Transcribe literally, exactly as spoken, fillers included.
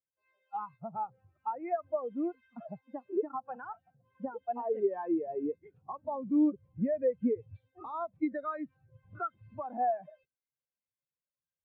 आइए अब्बा हुजूर। जहाँ पना जहाँ पना आइए आइए आइए अब्बा हुजूर, ये देखिए आपकी जगह इस तख्त पर है।